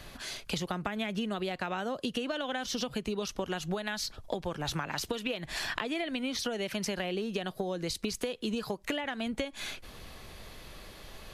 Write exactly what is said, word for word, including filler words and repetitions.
que su campaña allí no había acabado y que iba a lograr sus objetivos por las buenas o por las malas. Pues bien, ayer el ministro de Defensa israelí ya no jugó el despiste y dijo claramente